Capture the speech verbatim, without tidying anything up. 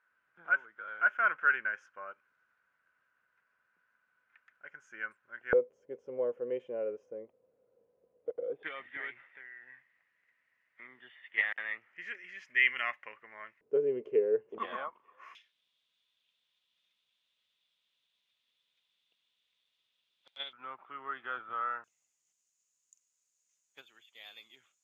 There we go. I found a pretty nice spot. I can see him. Okay, let's get some more information out of this thing. Uh, Job doing. I'm just scanning. He's just, he's just naming off Pokemon. Doesn't even care. Yeah. I have no clue where you guys are. Because we're scanning you.